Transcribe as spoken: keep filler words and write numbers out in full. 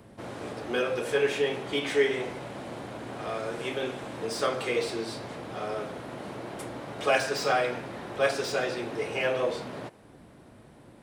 The finishing, heat treating, uh, even in some cases uh, plasticizing, plasticizing the handles.